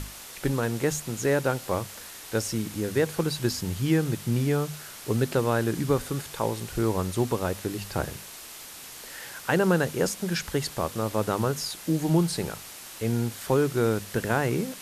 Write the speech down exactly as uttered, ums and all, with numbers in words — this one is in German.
Ich bin meinen Gästen sehr dankbar, dass sie ihr wertvolles Wissen hier mit mir und mittlerweile über fünftausend Hörern so bereitwillig teilen. Einer meiner ersten Gesprächspartner war damals Uwe Munzinger. In Folge drei